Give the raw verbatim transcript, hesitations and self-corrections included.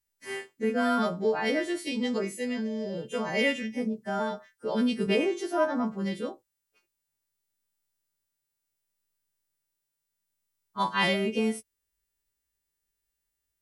"내가 뭐 알려줄 수 있는 거 있으면은 좀 알려줄 테니까 그 언니 그 메일 주소 하나만 보내줘." 어 알겠